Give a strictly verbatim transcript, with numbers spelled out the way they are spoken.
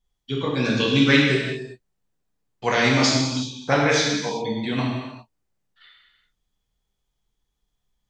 Yo creo que en el dos mil veinte, por ahí más o menos, tal vez o veintiuno.